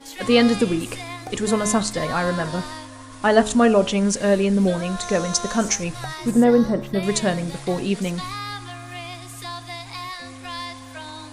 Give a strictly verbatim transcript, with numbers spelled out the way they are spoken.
At the end of the week, it was on a Saturday, I remember, I left my lodgings early in the morning to go into the country, with no intention of returning before evening.